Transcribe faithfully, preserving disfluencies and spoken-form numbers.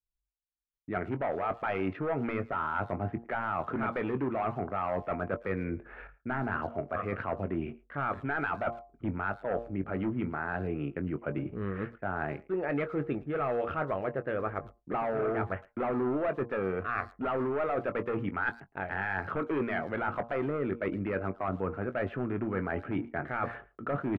อย่างที่บอกว่าไปช่วงเมษาสองพันสิบเก้าคือมันเป็นฤดูร้อนของเราแต่มันจะเป็นหน้าหนาวของประเทศเขาพอดีครับหน้าหนาวแบบหิมะตกมีพายุหิมะอะไรอย่างงี้กันอยู่พอดีใช่ซึ่งอันนี้คือสิ่งที่เราคาดหวังว่าจะเจอป่ะครับเราเรารู้ว่าจะเจอเรารู้ว่าเราจะไปเจอหิมะอ่าคนอื่นเนี่ยเวลาเขาไปเล่หรือไปอินเดียทางตอนบนเขาจะไปช่วงฤดูใบไม้ผลิกันครับก็คือ